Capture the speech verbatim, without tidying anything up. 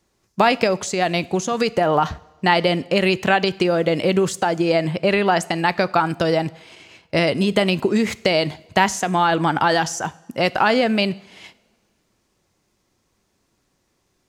vaikeuksia niin kuin sovitella näiden eri traditioiden edustajien, erilaisten näkökantojen, niitä niin kuin yhteen tässä maailman ajassa. Et aiemmin